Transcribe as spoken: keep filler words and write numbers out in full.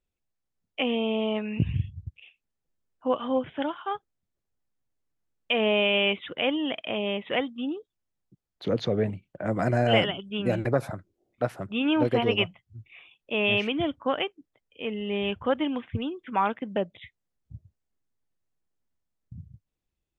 آم، هو هو بصراحة آه، سؤال آه، سؤال ديني. سؤال صعباني، أم- لا انا لا يعني ديني. بفهم بفهم ديني ده بجد وسهل والله. جدا. آه، ماشي. من القائد اللي قاد المسلمين في معركة بدر؟